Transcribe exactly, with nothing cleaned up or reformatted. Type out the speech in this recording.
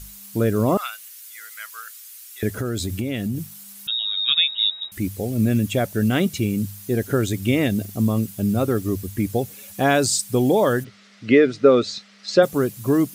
Later on, you remember, it occurs again people, and then in chapter nineteen, it occurs again among another group of people as the Lord gives those separate group